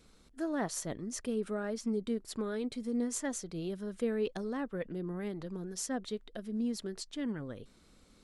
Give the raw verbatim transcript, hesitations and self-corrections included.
The last sentence gave rise in the Duke's mind to the necessity of a very elaborate memorandum on the subject of amusements generally.